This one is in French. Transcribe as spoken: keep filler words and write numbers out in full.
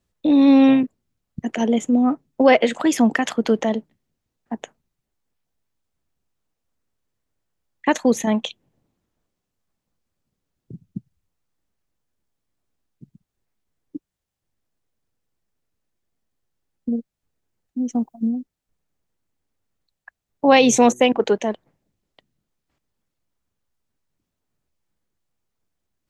Hmm, Attends, laisse-moi. Ouais, je crois qu'ils sont quatre au total. Attends, quatre ou cinq? Ils sont combien? Ouais, ils sont cinq au total.